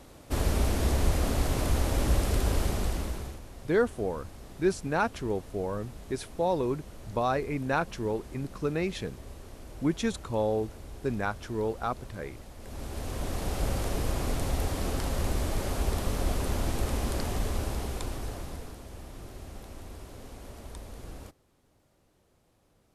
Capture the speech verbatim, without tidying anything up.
Therefore, this natural form is followed by a natural inclination, which is called the natural appetite.